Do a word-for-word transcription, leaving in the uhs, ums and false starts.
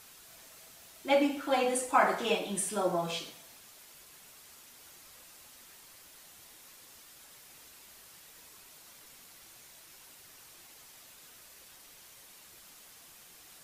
Let me play this part again in slow motion.